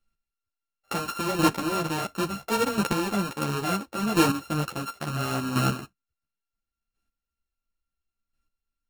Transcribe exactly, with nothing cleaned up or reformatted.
Consiguen detenerla y descubren que era en realidad un avión que no transformaba en humana.